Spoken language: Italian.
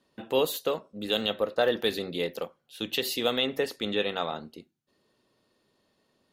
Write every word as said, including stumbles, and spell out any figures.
Al posto, bisogna portare il peso indietro, successivamente spingere in avanti.